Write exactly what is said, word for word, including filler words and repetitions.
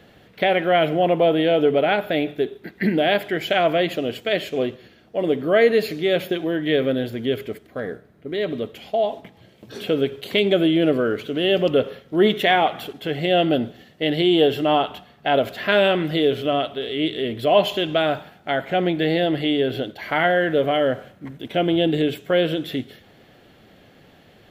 categorized one above the other, but I think that after salvation especially, one of the greatest gifts that we're given is the gift of prayer. To be able to talk to the King of the universe, to be able to reach out to Him, and, and He is not out of time. He is not exhausted by our coming to Him. He isn't tired of our coming into His presence. He,